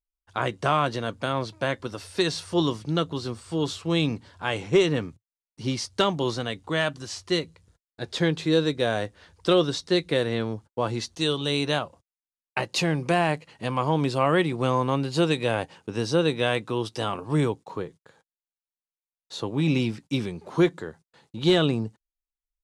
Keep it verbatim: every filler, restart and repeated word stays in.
I dodge and I bounce back with a fist full of knuckles in full swing. I hit him. He stumbles and I grab the stick. I turn to the other guy, throw the stick at him while he's still laid out. I turn back and my homie's already wailing on this other guy, but this other guy goes down real quick. So we leave even quicker, yelling,